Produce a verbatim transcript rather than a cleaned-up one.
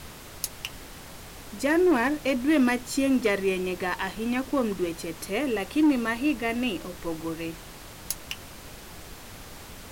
Januar e dwe ma chieng' jarienyega ahinya kuom dweche te, lakini ma higa ni opogore.